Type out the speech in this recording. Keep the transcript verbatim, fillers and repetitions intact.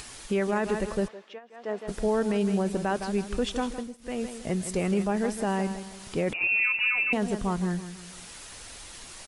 He arrived at the cliff just as the poor maiden was about to be pushed off into space, and standing by her side, dared hands upon her.